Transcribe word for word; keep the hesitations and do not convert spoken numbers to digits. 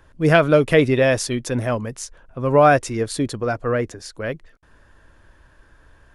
We have located air suits and helmets, a variety of suitable apparatus, Greg.